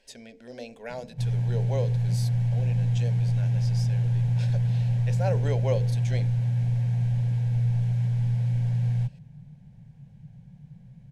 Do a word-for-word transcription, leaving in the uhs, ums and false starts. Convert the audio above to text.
to me, remain grounded to the real world, because owning a gym is not necessarily, it's not a real world, it's a dream.